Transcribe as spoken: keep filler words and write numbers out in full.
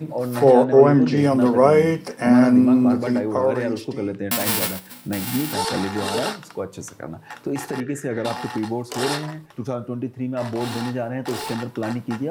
For O M G on the right and the power उसको कर लेते हैं टाइम ज़्यादा नहीं था पहले जो आ रहा है उसको अच्छे से करना। तो इस तरीके से अगर आपके प्री बोर्ड्स हो रहे हैं दो हज़ार तेईस में आप बोर्ड देने जा रहे हैं तो उसके अंदर प्लानिंग कीजिए।